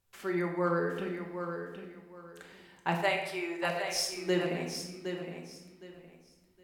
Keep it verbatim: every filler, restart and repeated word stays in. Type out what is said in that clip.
for your word, for your word, for your word. I thank you that it's living, living, living.